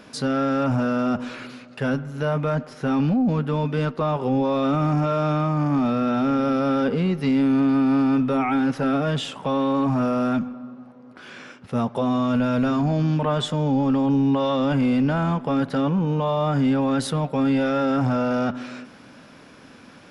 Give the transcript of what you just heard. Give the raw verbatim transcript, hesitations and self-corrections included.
ساها كذبت ثمود بطغواها إذ انبعث أشقاها فقال لهم رسول الله ناقة الله وسقياها